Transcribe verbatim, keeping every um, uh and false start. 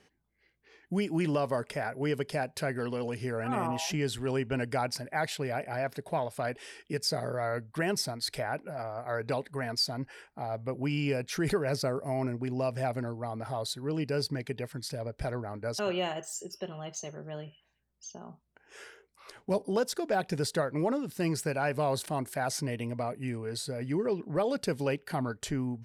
We we love our cat. We have a cat, Tiger Lily, here, and, and she has really been a godsend. Actually, I, I have to qualify it. It's our, our grandson's cat, uh, our adult grandson, uh, but we uh, treat her as our own, and we love having her around the house. It really does make a difference to have a pet around, doesn't it? Oh, yeah. It's It's been a lifesaver, really. So... Well, let's go back to the start. And one of the things that I've always found fascinating about you is uh, you were a relative latecomer to